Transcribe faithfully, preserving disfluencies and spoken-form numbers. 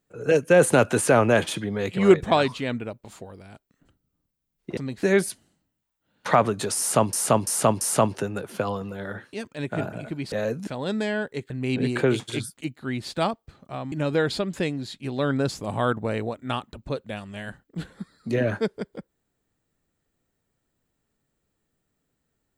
That that's not the sound that should be making. You right had probably now. jammed it up before that. Yeah, Something there's probably just some some some something that fell in there. Yep, and it could uh, it could be yeah. fell in there. It could maybe it, it, just... it, it greased up. Um, you know, there are some things you learn this the hard way. What not to put down there. Yeah.